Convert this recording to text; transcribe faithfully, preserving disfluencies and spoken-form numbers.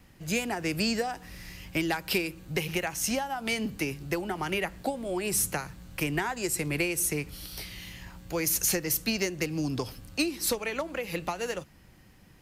llena de vida, en la que desgraciadamente de una manera como esta, que nadie se merece, pues se despiden del mundo. Y sobre el hombre, el padre de los